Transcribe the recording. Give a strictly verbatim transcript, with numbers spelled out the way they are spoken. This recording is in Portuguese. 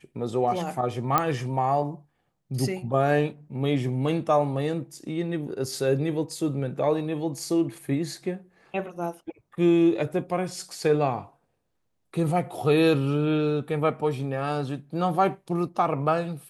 mas eu acho que Claro, faz mais mal do que sim. bem, mesmo mentalmente e a nível, a nível de saúde mental e a nível de saúde física, É verdade. que até parece que, sei lá, quem vai correr, eh, quem vai para o ginásio, não vai por estar bem